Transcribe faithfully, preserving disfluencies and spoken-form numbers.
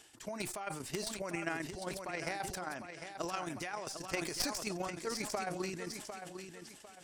twenty-five of his twenty-nine points by halftime, allowing Dallas to take a sixty-one thirty-five lead.